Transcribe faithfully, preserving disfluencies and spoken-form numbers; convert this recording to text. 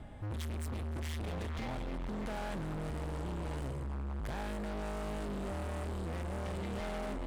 which makes me appreciate it more. Gone away, yeah, gone away, yeah, yeah, yeah.